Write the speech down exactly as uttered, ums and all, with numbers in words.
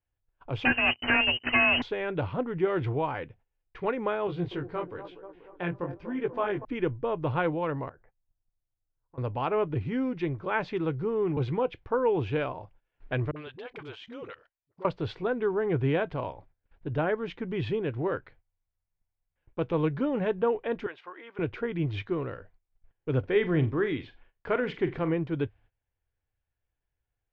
A sand one hundred yards wide, twenty miles in circumference, and from three to five feet above the high water mark. On the bottom of the huge and glassy lagoon was much pearl shell, and from the deck of the schooner, across the slender ring of the atoll, the divers could be seen at work. But the lagoon had no entrance for even a trading schooner. With a favoring breeze, cutters could come into the